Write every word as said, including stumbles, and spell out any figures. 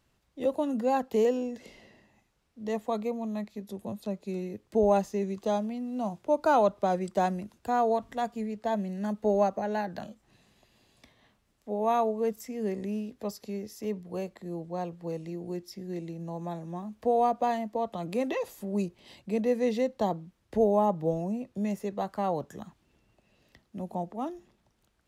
Yo kon gratel. Des fois gen moun qui tout comme ça que po a c'est vitamine non, po carotte pas vitamine. Carotte là qui vitamine nan po a pas là-dedans. Po a ou retirer li parce que c'est bois que ou va boire li ou retirer li normalement. Po a pas important. Gen des fruits, gen des végétables, po a bon, mais c'est pas carotte là. Nous comprenons?